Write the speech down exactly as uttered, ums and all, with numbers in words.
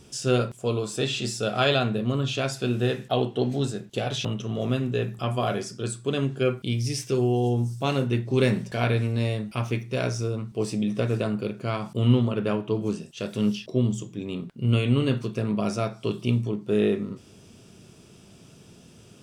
să folosești și să ai la îndemână și astfel de autobuze, chiar și într-un moment de avarie. Să presupunem că există o pană de curent care ne afectează posibilitatea de a încărca un număr de autobuze. Și atunci cum suplinim? Noi nu ne putem baza tot timpul pe